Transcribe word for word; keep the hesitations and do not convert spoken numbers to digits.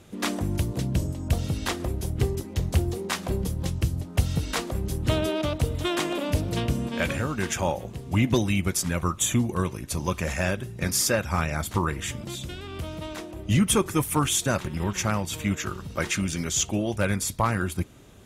At Heritage Hall, we believe it's never too early to look ahead and set high aspirations. You took the first step in your child's future by choosing a school that inspires the